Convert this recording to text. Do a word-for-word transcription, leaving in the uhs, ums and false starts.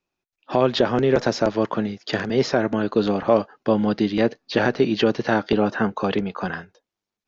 حال جهانی را تصور کنید که همهی سرمایه‌گذارها با مدیریت جهت ایجاد تغییرات همکاری میکنند.